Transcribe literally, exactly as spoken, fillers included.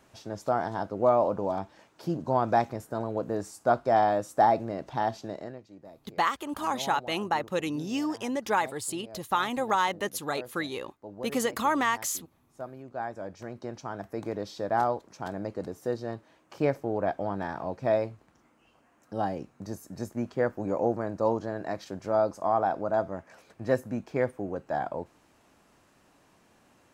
and start and have the world, or do I keep going back and stealing with this stuck-ass, stagnant, passionate energy back here? Back in car shopping by putting you in the driver's seat to find a ride that's right for you. Because at CarMax, some of you guys are drinking, trying to figure this shit out, trying to make a decision. Careful that on that, okay? Like, just just be careful. You're overindulging, extra drugs, all that, whatever. Just be careful with that, okay?